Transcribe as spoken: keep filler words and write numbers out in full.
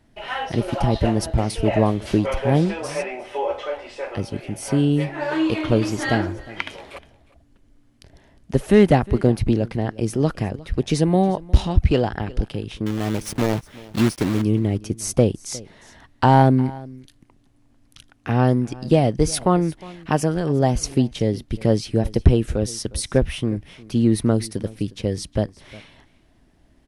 And if you type in this password wrong three times, as you can see, it closes down. The third app we're going to be looking at is Lookout, which is a more popular application and it's more used in the United States. Um, and yeah, this one has a little less features because you have to pay for a subscription to use most of the features, but